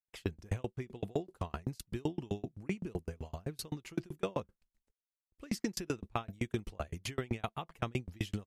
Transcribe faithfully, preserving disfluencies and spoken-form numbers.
to help people of all kinds build or rebuild their lives on the truth of God. Please consider the part you can play during our upcoming Vision